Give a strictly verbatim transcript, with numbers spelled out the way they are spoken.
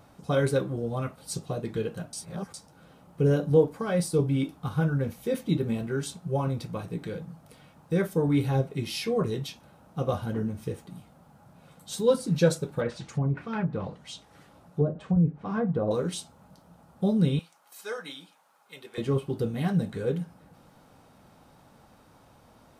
suppliers that will want to supply the good at that price. But at that low price, there'll be one hundred fifty demanders wanting to buy the good. Therefore, we have a shortage of one hundred fifty. So let's adjust the price to twenty-five dollars. Well, at twenty-five dollars, only thirty individuals will demand the good,